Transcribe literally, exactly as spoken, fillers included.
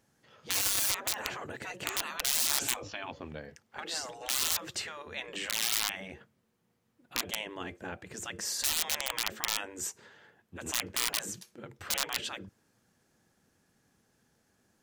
Yeah, I don't know. God, it's on sale someday. I would just love to enjoy a game like that because, like, so many of my friends, it's like that is pretty much like